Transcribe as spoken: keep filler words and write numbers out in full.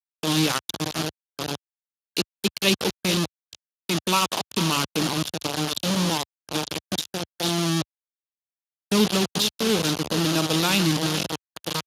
Ja, ik, ik kreeg ook geen, geen plaat af te maken in Amsterdam. Dat is helemaal noodlopen sporen. En toen kwam ik naar Berlijn in.